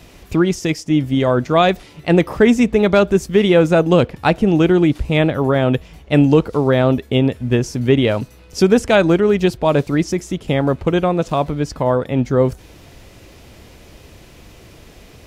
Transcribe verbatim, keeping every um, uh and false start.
three sixty V R drive. And the crazy thing about this video is that, look, I can literally pan around and look around in this video. So this guy literally just bought a three sixty camera, put it on the top of his car, and drove